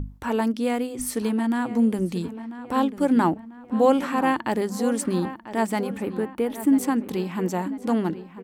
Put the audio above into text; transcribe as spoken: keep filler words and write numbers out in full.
फालांगियारि सुलेमानआ बुंदों दि पालफोरनाव बलहारा आरो जुर्जनि राजानिफ्रायबो देरसिन सान्थ्रि हानजा दंमोन।